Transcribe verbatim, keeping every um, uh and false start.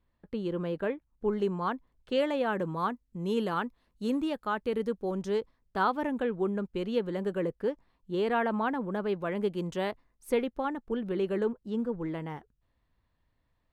காட்டு எருமைகள், புள்ளிமான், கேளையாடு மான், நீலான், இந்திய காட்டெருது போன்று தாவரங்கள் உண்ணும் பெரிய விலங்குகளுக்கு ஏராளமான உணவை வழங்குகின்ற செழிப்பான புல்வெளிகளும் இங்கு உள்ளன.